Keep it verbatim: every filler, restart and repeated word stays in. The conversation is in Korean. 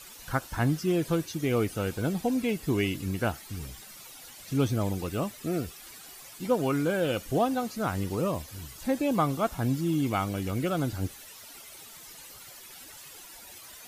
각 단지에 설치되어 있어야 되는 홈게이트웨이입니다. 음. 질럿이 나오는 거죠. 음. 이건 원래 보안 장치는 아니고요. 음. 세대망과 단지망을 연결하는 장치.